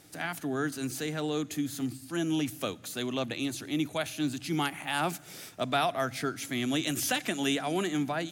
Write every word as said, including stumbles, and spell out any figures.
afterwards and say hello to some friendly folks. They would love to answer any questions that you might have about our church family. And secondly, I want to invite